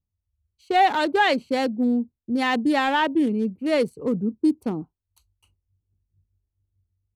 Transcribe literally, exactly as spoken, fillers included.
Ṣé ọjọ́ Ìṣẹ́gun ni a bí arábìnrin Grace Odùpìtàn?